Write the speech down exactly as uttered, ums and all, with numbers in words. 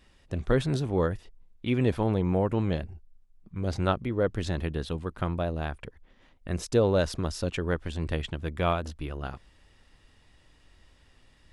then persons of worth, even if only mortal men, must not be represented as overcome by laughter, and still less must such a representation of the gods be allowed.